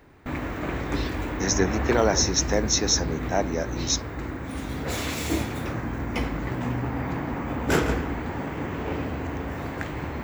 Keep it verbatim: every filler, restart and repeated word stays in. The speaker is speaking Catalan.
Es dediquen a l'assistència sanitària i